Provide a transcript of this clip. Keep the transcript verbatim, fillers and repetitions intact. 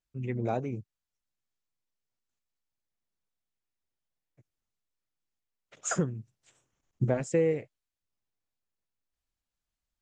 ये मिला दी। वैसे